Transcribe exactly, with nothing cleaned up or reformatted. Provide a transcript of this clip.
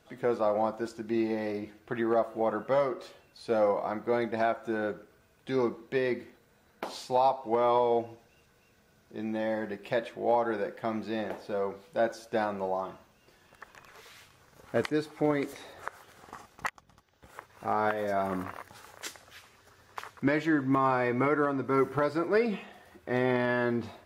because I want this to be a pretty rough water boat. So I'm going to have to do a big slop well in there to catch water that comes in. So that's down the line. At this point, I um, measured my motor on the boat presently, and